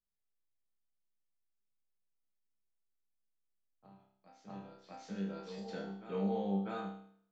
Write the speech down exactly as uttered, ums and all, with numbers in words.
아, 맞습니다. 진짜 영어가